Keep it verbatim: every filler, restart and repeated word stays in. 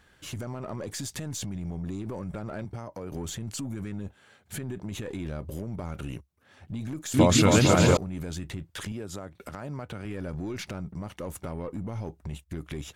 Wenn man am Existenzminimum lebe und dann ein paar Euros hinzugewinne, findet Michaela Brum-Badri. Die Glücksforscherin an der Universität Trier sagt, rein materieller Wohlstand macht auf Dauer überhaupt nicht glücklich.